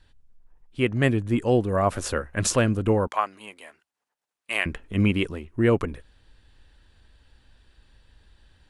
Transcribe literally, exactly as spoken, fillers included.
He admitted the older officer and slammed the door upon me again, and immediately reopened it.